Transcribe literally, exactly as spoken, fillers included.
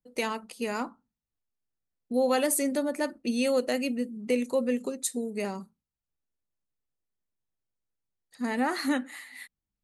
त्याग किया, वो वाला सीन तो मतलब ये होता कि दि- दिल को बिल्कुल छू गया, है ना।